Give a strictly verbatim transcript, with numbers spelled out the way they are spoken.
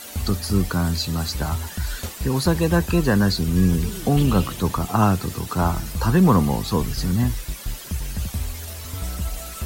と痛感しました。で、お酒だけじゃなしに音楽とかアートとか食べ物もそうですよね。